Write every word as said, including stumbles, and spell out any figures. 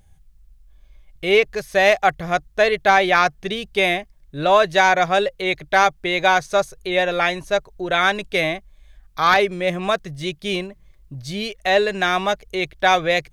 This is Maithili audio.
एक सए अठहत्तरिटा यात्रीकेँ लऽ जा रहल एकटा पेगासस एयरलाइनक उड़ानकेँ आइ मेहमत जीकिन जी.एल. नामक एकटा व्यक्ति